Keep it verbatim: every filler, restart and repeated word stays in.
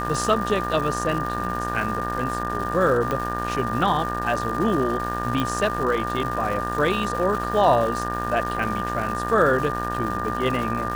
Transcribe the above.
The subject of a sentence and the principal verb should not, as a rule, be separated by a phrase or clause that can be transferred to the beginning.